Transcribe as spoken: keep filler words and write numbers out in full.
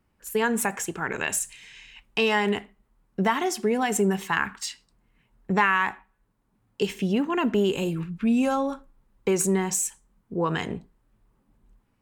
It's the unsexy part of this. And that is realizing the fact that if you want to be a real business woman,